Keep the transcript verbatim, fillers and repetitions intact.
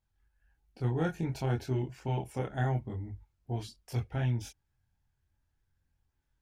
The working title for the album was "The Pains".